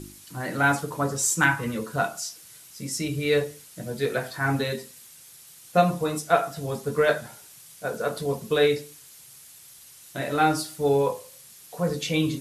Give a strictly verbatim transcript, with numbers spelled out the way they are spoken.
and it allows for quite a snap in your cuts. So you see here, if I do it left-handed, thumb points up towards the grip, uh, up towards the blade, and it allows for quite a change